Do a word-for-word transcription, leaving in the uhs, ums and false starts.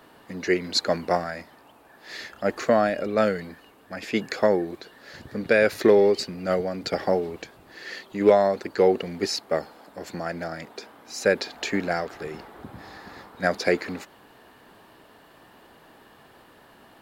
in dreams gone by. I cry alone, my feet cold, from bare floors and no one to hold. You are the golden whisper of my night, said too loudly, now taken